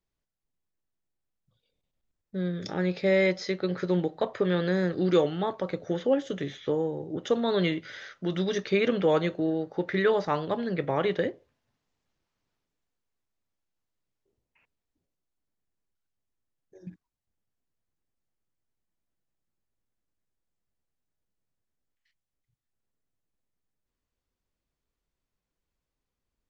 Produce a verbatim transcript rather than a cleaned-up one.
음, 아니, 걔 지금 그 돈 못 갚으면은 우리 엄마 아빠 걔 고소할 수도 있어. 오천만 원이 뭐 누구 집 걔 이름도 아니고 그거 빌려가서 안 갚는 게 말이 돼?